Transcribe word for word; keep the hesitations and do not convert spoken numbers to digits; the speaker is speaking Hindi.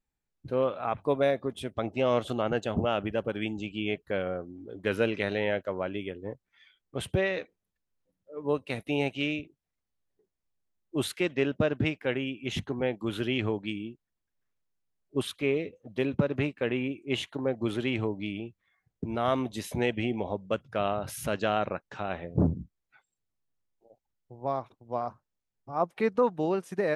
तो आपको मैं कुछ पंक्तियां और सुनाना चाहूंगा आबिदा परवीन जी की एक अ, गजल कह लें या कव्वाली कह लें। उस पे वो कहती हैं कि उसके दिल पर भी कड़ी इश्क में गुजरी होगी, उसके दिल पर भी कड़ी इश्क में गुजरी होगी, नाम जिसने भी मोहब्बत का सजा रखा है। वाह वाह, आपके तो बोल सीधे